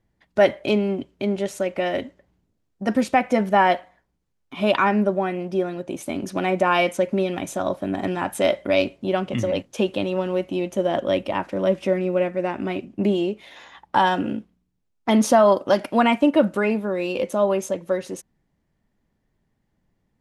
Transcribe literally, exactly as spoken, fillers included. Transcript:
but in in just like a the perspective that, hey, I'm the one dealing with these things. When I die, it's like me and myself, and and that's it, right? You don't get to Hmm. like take anyone with you to that like afterlife journey, whatever that might be. Um, and so like when I think of bravery, it's always like versus